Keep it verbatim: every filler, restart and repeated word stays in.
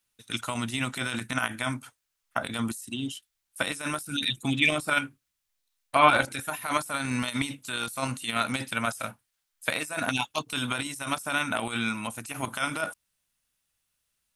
الكومودينو كده الاتنين على الجنب، جنب السرير. فاذا مثلا الكومودينو مثلا اه ارتفاعها مثلا مية سنتي متر مثلا. فاذا انا هحط البريزه مثلا او المفاتيح والكلام ده.